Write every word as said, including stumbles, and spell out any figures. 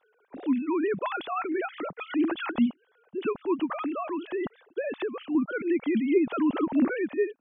انہوں نے بازار میں افراتفری مچا دی جب وہ دکانداروں سے پیسے وصول کرنے کے لیے ادھر ادھر گھوم رہے تھے۔